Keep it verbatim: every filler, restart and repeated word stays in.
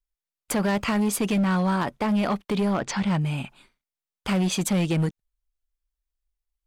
저가 다윗에게 나와 땅에 엎드려 절하매 다윗이 저에게 묻